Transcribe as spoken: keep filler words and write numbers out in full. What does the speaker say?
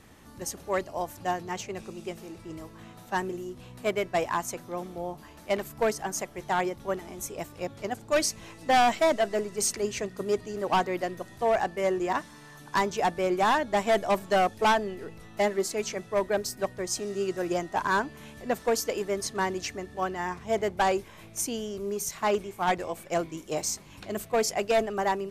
the support of the National Committee of Filipino Family, headed by ASEC Romo, and of course, ang Secretariat po ng N C F F. And of course, the head of the Legislation Committee, no other than Doctor Abella, Angie Abella, the head of the Plan and Research and Programs, Doctor Cindy Dolienta-Ang, and of course, the Events Management po na headed by si Miss Heidi Fardo of L D S. And of course, again, maraming